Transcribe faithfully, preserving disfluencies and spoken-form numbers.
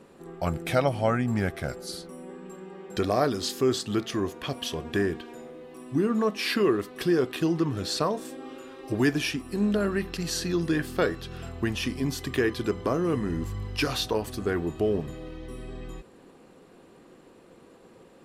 On Kalahari meerkats. Delilah's first litter of pups are dead. We're not sure if Cleo killed them herself, or whether she indirectly sealed their fate when she instigated a burrow move just after they were born.